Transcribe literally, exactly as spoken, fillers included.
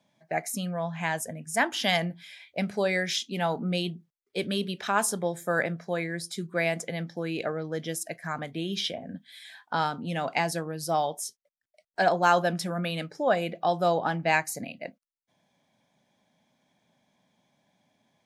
vaccine rule has an exemption, employers, you know, made it may be possible for employers to grant an employee a religious accommodation, um, you know, as a result, allow them to remain employed, although unvaccinated.